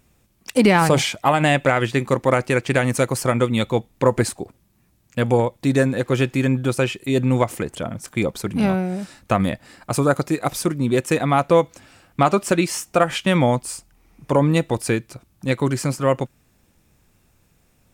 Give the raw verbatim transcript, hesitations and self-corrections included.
Ideálně. Což ale ne, právě, že ten korporát ti radši dá něco jako srandovní, jako propisku. Nebo týden, jakože týden dostaneš jednu wafli, třeba takový absurdní. Jo, jo. Tam je. A jsou to jako ty absurdní věci a má to, má to celý strašně moc pro mě pocit, jako když jsem sledoval po